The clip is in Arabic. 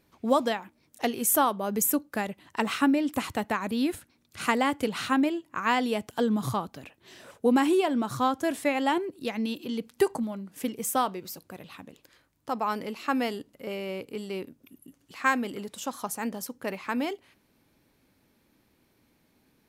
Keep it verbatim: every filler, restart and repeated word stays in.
وضع الإصابة بسكر الحمل تحت تعريف حالات الحمل عالية المخاطر. وما هي المخاطر فعلا يعني اللي بتكمن في الإصابة بسكر الحمل؟ طبعا الحمل اللي الحامل اللي تشخص عندها سكري حمل